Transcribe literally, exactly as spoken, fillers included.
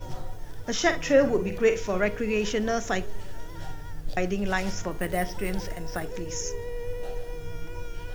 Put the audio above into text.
A shared trail would be great for recreational cycling, guiding lines for pedestrians and cyclists.